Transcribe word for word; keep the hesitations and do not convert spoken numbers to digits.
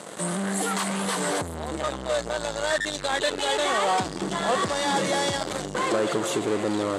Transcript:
ऐसा लग रहा है दिल गार्डन गार्डन हुआ। बहुत मजा आ रहा है यहाँ पर। भाई को शुक्रिया, धन्यवाद।